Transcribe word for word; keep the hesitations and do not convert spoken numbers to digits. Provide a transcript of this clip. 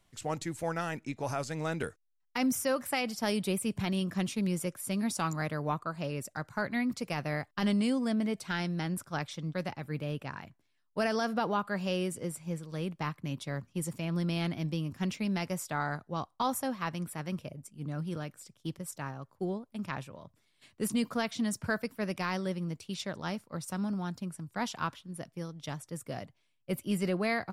six one two four nine, Equal Housing Lender. I'm so excited to tell you JCPenney and country music singer-songwriter Walker Hayes are partnering together on a new limited-time men's collection for the everyday guy. What I love about Walker Hayes is his laid-back nature. He's a family man, and being a country megastar while also having seven kids, you know he likes to keep his style cool and casual. This new collection is perfect for the guy living the t-shirt life or someone wanting some fresh options that feel just as good. It's easy to wear,